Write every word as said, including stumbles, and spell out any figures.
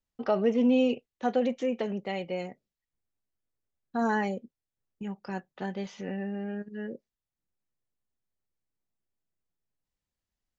なんか無事にたどり着いたみたいで、はい。よかったです。